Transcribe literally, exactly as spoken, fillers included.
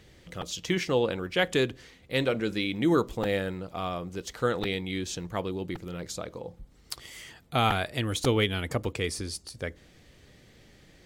constitutional and rejected, and under the newer plan um, that's currently in use and probably will be for the next cycle. Uh, and we're still waiting on a couple cases to that.